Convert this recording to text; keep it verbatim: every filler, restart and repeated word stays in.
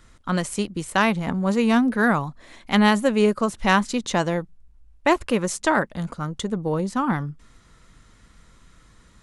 On the seat beside him was a young girl, and as the vehicles passed each other, Beth gave a start and clung to the boy's arm.